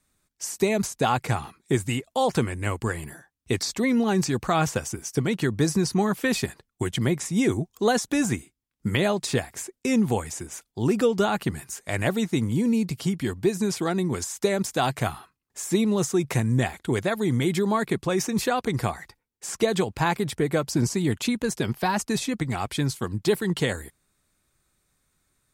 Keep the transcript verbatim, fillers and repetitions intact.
Stamps dot com is the ultimate no-brainer. It streamlines your processes to make your business more efficient, which makes you less busy. Mail checks, invoices, legal documents, and everything you need to keep your business running with Stamps dot com. Seamlessly connect with every major marketplace and shopping cart. Schedule package pickups and see your cheapest and fastest shipping options from different carriers.